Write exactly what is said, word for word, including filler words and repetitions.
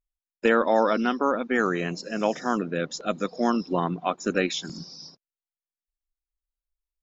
There are a number of variants and alternatives of the Kornblum oxidation.